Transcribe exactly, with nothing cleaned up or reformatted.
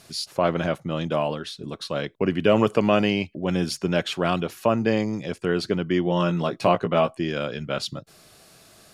It's five and a half million dollars, it looks like. What have you done with the money? When is the next round of funding, if there is going to be one? Like, talk about the uh, investment.